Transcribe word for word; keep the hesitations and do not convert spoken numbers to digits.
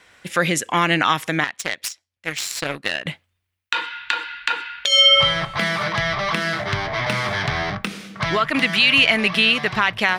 for his on and off the mat tips. They're so good. Welcome to Beauty and the Gi, the podcast